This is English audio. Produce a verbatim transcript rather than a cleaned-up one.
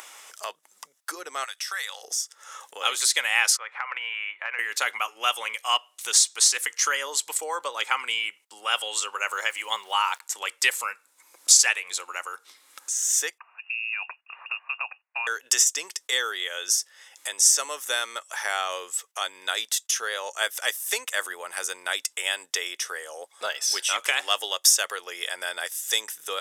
a good amount of trails. Like, I was just going to ask, like, how many, I know you're talking about leveling up the specific trails before, but, like, how many levels or whatever have you unlocked, like, different settings or whatever? Six distinct areas, and some of them have a night trail. I, I think everyone has a night and day trail. Nice. Which you okay. can level up separately, and then I think the